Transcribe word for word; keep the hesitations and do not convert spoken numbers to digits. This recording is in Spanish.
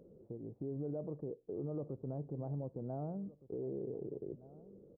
Sí, es verdad, porque uno de los personajes que más emocionaban, eh,